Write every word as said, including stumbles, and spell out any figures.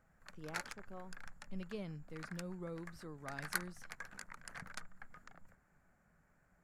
theatrical. And again, there's no robes or risers.